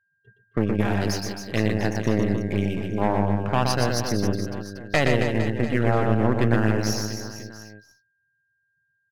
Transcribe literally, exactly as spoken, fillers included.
for you guys, and it has been a long process to edit and figure out and organize